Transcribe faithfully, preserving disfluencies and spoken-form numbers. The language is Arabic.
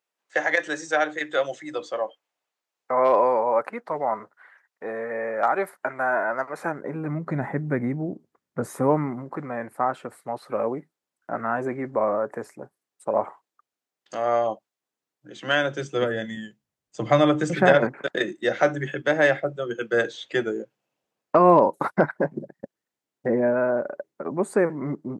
في حاجات لذيذة عارف إيه بتبقى مفيدة بصراحة. آه، آه، آه، أكيد طبعًا. آآ عارف أنا أنا مثلًا إيه اللي ممكن أحب أجيبه، بس هو ممكن ما ينفعش في مصر أوي، أنا عايز أجيب آه، تسلا بصراحة. آه، اشمعنى تسلا بقى يعني سبحان الله تسلا مش دي عارف عارف. أنت يا حد بيحبها يا حد ما بيحبهاش كده يعني. آه. هي بُص هي م م